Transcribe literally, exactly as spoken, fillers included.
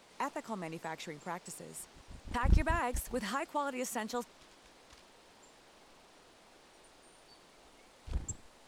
ethical manufacturing practices. Pack your bags with high-quality essentials.